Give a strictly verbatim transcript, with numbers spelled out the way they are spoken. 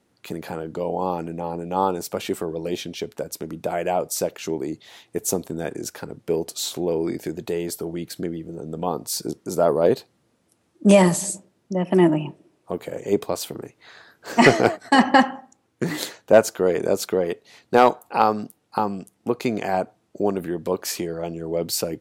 can kind of go on and on and on, especially for a relationship that's maybe died out sexually. It's something that is kind of built slowly through the days, the weeks, maybe even in the months. Is, is that right? Yes, definitely. Okay, A plus for me. That's great. That's great. Now, um, I'm looking at one of your books here on your website